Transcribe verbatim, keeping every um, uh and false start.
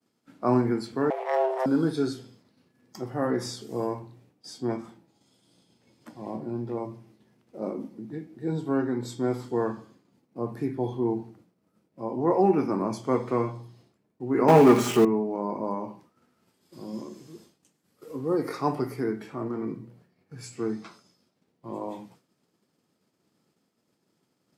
Allen Ginsberg, and images of Harry uh, Smith. Uh, and uh, uh, Ginsberg and Smith were uh, people who uh, were older than us, but uh, we all lived through uh, uh, a very complicated time in history. Uh,